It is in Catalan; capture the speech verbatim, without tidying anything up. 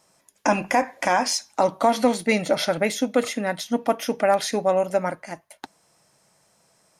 En cap cas, el cost dels béns o serveis subvencionats no pot superar el seu valor de mercat.